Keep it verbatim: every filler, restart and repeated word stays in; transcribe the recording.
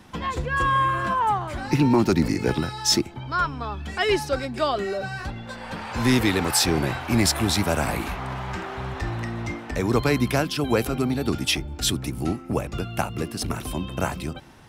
Il modo di viverla, sì. Mamma, hai visto che gol? Vivi l'emozione in esclusiva Rai. Europei di calcio UEFA duemiladodici su tivù, web, tablet, smartphone, radio.